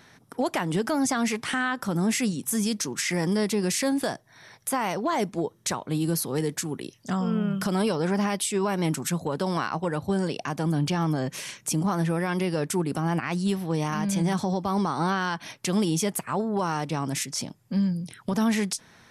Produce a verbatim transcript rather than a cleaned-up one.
我感觉更像是他可能是以自己主持人的这个身份在外部找了一个所谓的助理，嗯，可能有的时候他去外面主持活动啊或者婚礼啊等等这样的情况的时候，让这个助理帮他拿衣服呀、嗯、前前后后帮忙啊，整理一些杂物啊这样的事情。嗯，我当时